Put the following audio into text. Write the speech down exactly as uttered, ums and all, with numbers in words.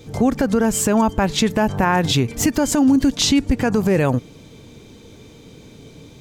Curta duração a partir da tarde, situação muito típica do verão.